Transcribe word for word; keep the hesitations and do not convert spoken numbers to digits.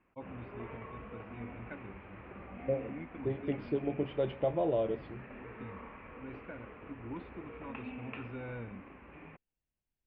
óculos dele que eu não tenho que fazer, brincadeira. É, muito tem, tem que ser uma quantidade cavalar, assim. Sim. Mas, cara, o gosto, no final das contas, é...